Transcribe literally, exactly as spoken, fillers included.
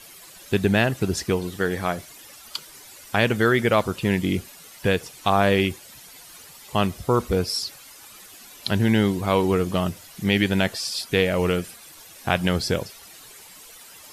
the demand for the skills was very high. I had a very good opportunity that I, on purpose, and who knew how it would have gone. Maybe the next day I would have had no sales.